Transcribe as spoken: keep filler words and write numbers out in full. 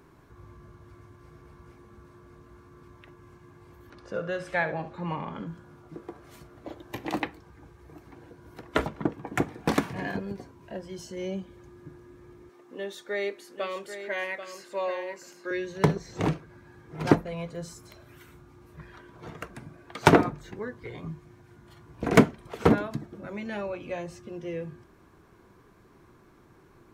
So this guy won't come on. And as you see, no scrapes, no bumps, scrapes, cracks, bumps, falls, cracks. bruises, nothing. It just stopped working. So let me know what you guys can do.